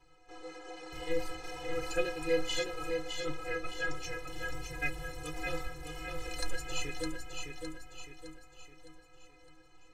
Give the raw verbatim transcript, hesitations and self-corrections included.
Tell it the glitch, tell it the glitch, don't care about that. Back, look out, look out, it's best to shoot him, best to shoot him, best to shoot him, best to shoot him.